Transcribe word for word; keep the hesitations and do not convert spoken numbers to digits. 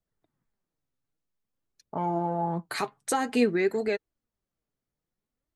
어, 갑자기 외국에